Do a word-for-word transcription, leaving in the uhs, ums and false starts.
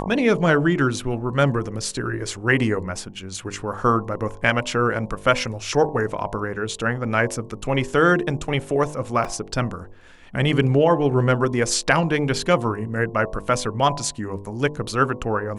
Many of my readers will remember the mysterious radio messages which were heard by both amateur and professional shortwave operators during the nights of the twenty-third and twenty-fourth of last September, and even more will remember the astounding discovery made by Professor Montesquieu of the Lick Observatory on